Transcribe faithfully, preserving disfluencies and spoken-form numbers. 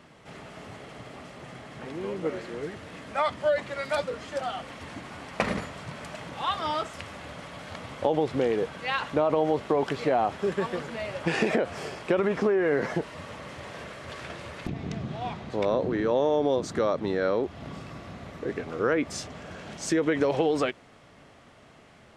Anybody's way. Not breaking another shot. Almost. Almost made it. Yeah. Not almost broke a shaft. Almost made it. Gotta be clear. Well, we almost got me out. Freaking right. See how big the holes are.